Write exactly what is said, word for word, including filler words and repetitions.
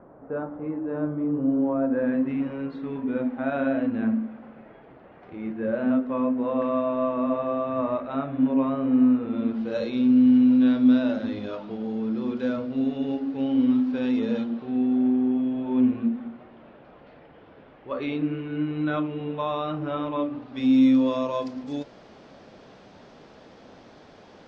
يتخذ من ولد سبحانه إذا قضى أمرا فإنما يقول له كن فيكون وإن الله ربي وربكم